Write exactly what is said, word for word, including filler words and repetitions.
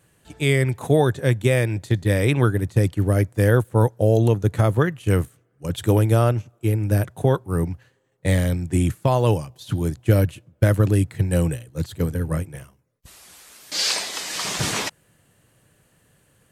in court again today, and we're going to take you right there for all of the coverage of what's going on in that courtroom and the follow-ups with Judge Beverly Canone. Let's go there right now.